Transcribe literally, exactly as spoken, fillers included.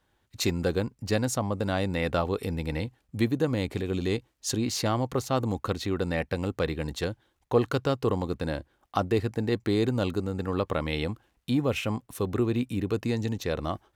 ചിന്തകൻ, ജനസമ്മതനായ നേതാവ് എന്നിങ്ങനെ വിവിധ മേഖലകളിലെ ശ്രീ ശ്യാമപ്രസാദ് മുഖർജിയുടെ നേട്ടങ്ങൾ പരിഗണിച്ച് കൊൽക്കത്ത തുറമുഖത്തിന് അദ്ദേഹത്തിന്റെ പേര് നൽകുന്നതിനുള്ള പ്രമേയം ഈ വർഷം ഫെബ്രുവരി ഇരുപത്തിയഞ്ചിന് ചേർന്ന